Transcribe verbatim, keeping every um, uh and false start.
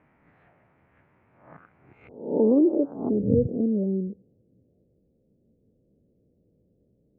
Лунтик смотреть онлайн.